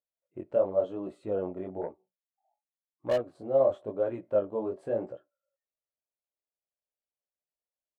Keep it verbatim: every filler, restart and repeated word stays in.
и там ложилась серым грибом. Макс знал, что горит торговый центр.